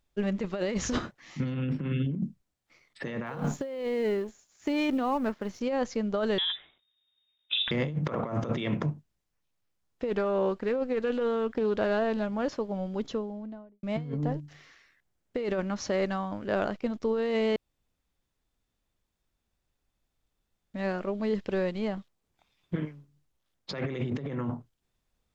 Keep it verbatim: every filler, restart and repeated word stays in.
realmente para eso. Ujú. ¿Será? Entonces, sí, no, me ofrecía cien dólares, ¿Qué? ¿Por cuánto tiempo? pero creo que era lo que durará el almuerzo, como mucho una hora y media y tal. Mm, Pero no sé, no, la verdad es que no tuve, me agarró muy desprevenida. mm. O sea que le dijiste que no.